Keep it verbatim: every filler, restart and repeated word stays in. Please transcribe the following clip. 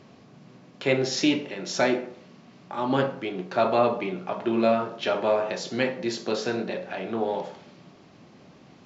Ken Seet and Shaikh Ahmad Bin Bakar Bin Abdullah Jabbar has Met This Person that I know of